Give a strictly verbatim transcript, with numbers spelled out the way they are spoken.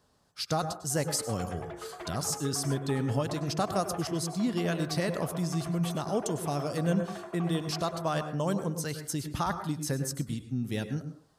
Stadt sechs Euro. Das ist mit dem heutigen Stadtratsbeschluss die Realität, auf die sich Münchner AutofahrerInnen in den stadtweit neunundsechzig Parklizenzgebieten werden